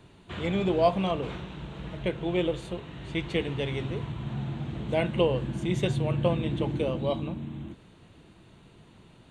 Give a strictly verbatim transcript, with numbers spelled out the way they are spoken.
ఎనిమిది వాహనాలు అంటే టూ వీలర్స్ సీజ్ చేయడం జరిగింది. దాంట్లో సీసెస్ వన్ టౌన్ నుంచి ఒక వాహనం,